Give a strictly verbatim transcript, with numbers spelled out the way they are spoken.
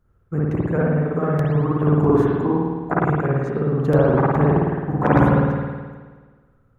Vatikani yarwanye uburyo bwose bwo kuringaniza urubyaro butari ukwifata